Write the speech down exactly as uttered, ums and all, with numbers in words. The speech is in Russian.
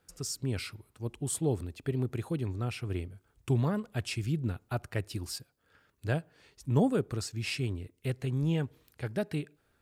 смешивают. Вот условно, теперь мы приходим в наше время. Туман, очевидно, откатился. Да? Новое просвещение – это не когда ты